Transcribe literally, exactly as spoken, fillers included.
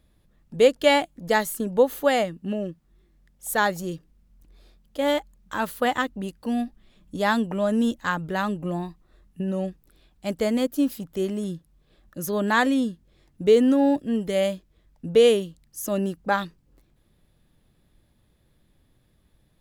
Beke jasi bofue mu savie ke afue akpi kun yanglon ni ablanglon nu enterneti fiteli zonali benu nde be sonikpa